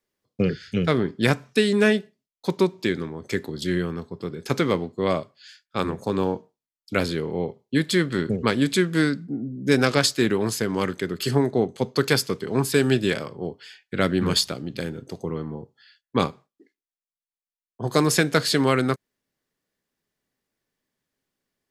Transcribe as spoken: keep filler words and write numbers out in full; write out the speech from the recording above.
うんうん、多分やっていないことっていうのも結構重要なことで、例えば僕はあのこのラジオを YouTube、うん、まあ YouTube で流している音声もあるけど、基本こうポッドキャストという音声メディアを選びましたみたいなところも、うん、まあ他の選択肢もある中